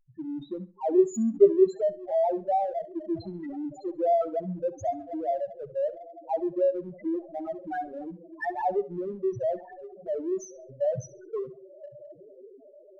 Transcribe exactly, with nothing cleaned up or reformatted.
solution. I will see the list of all the application names. So there are one hundred seventy out of there. I will go ahead and create one of my own, and I will name this as service best.